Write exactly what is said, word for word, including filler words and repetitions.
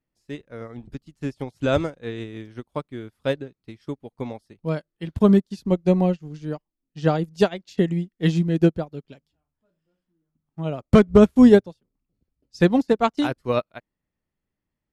c'est euh, une petite session slam et je crois que Fred, t'es chaud pour commencer. Ouais, et le premier qui se moque de moi, je vous jure, j'arrive direct chez lui et je lui mets deux paires de claques. Voilà, pas de bafouille, attention. C'est bon, c'est parti ? À toi.